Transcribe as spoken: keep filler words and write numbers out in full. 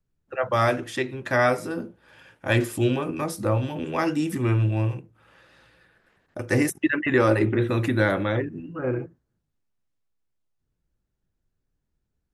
trabalho, chega em casa, aí fuma, nossa, dá uma- um alívio mesmo, uma- até respira melhor a impressão que dá, mas não era.